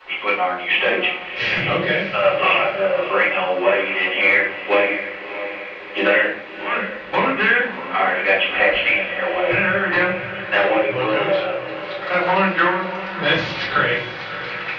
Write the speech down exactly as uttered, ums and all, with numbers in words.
He's putting our new stage. Okay. Uh, uh, bring on Wade in here. Wade, you there? What? What, dude? All right, I got you patched in here, Wade. Yeah, there we go. Now, Wade, what is up? Good morning, Jordan. That's great.